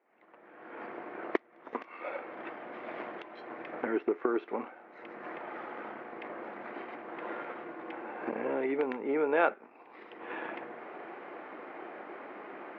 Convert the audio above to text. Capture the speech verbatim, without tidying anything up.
There's the first one. Uh, even even that